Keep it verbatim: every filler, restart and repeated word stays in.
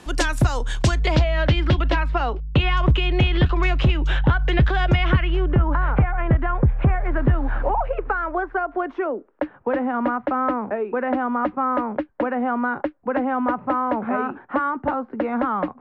Louboutins for? What the hell these Louboutins for? Yeah, I was getting it looking real cute. Up in the club, man, how do you do? Uh. Hair ain't a don't, hair is a do. Oh, he fine, what's up with you? Where the hell my phone? Hey. Where the hell my phone? Where the hell my, where the hell my phone? Hey. Huh? How I'm supposed to get home?